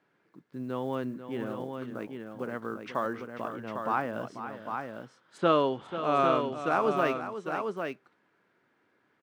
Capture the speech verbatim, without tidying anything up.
No one, you know, no one, like, you know, whatever like charged, whatever you know, charged by us, by, you know, by us. So, so, um, so that was like, that was that was like.